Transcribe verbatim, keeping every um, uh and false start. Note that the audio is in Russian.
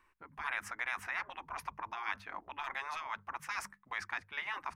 париться, греться. Я буду просто продавать ее, буду организовывать процесс, как бы искать клиентов.